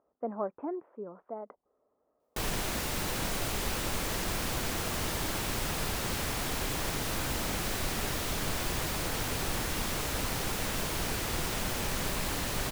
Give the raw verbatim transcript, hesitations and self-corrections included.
Then Hortensio said,